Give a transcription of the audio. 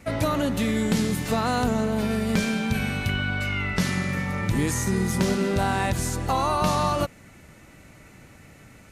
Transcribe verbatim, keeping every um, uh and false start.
Gonna do fine. This is what life's all about.